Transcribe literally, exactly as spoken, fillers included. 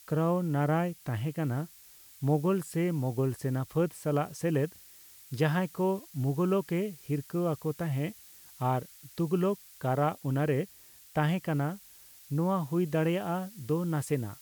ᱠᱟᱨᱟᱩᱱᱟᱨᱟᱭ ᱛᱟᱦᱮᱸ ᱠᱟᱱᱟ ᱢᱳᱝᱜᱚᱞ ᱥᱮ ᱢᱳᱝᱜᱚᱞ ᱥᱮᱱᱟᱯᱷᱟᱹᱫ ᱥᱟᱞᱟᱜ ᱥᱮᱞᱮᱫ, ᱡᱟᱦᱟᱸᱭ ᱠᱚ ᱛᱩᱜᱷᱞᱚᱠ ᱮ ᱦᱤᱨᱠᱟᱹ ᱟᱠᱚ ᱛᱟᱦᱮᱸ ᱟᱨ ᱛᱩᱜᱷᱞᱚᱠ ᱠᱟᱨᱟᱩᱱᱟᱨᱮ ᱛᱟᱦᱮᱸ ᱠᱟᱱᱟ ᱾ ᱱᱚᱣᱟ ᱦᱩᱭ ᱫᱟᱲᱮᱭᱟᱜᱼᱟ ᱫᱚ ᱱᱟᱥᱮᱱᱟᱜ